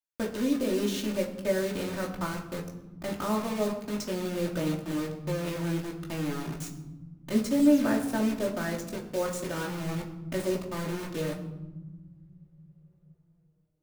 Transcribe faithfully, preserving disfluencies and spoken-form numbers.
For three days she had carried in her pocket an envelope containing a banknote for a hundred pounds, intending by some device to force it on him as a parting gift.